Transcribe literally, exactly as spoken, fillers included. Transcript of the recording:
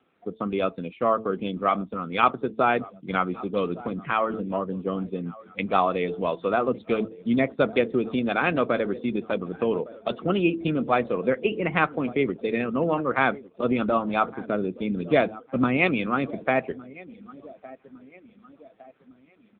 with somebody else in a Shark or James Robinson on the opposite side. You can obviously go to the Twin Towers and Marvin Jones and, and Golladay as well. So that looks good. You next up get to a team that I don't know if I'd ever see this type of a total. A twenty-eight team implied total. They're eight and a half point favorites. They no longer have Le'Veon Bell on the opposite side of the team in the Jets, but Miami and Ryan Fitzpatrick.